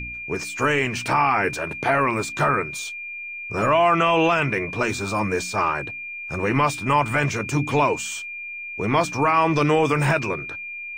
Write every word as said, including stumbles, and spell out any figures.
with strange tides and perilous currents. There are no landing places on this side, and we must not venture too close. We must round the northern headland.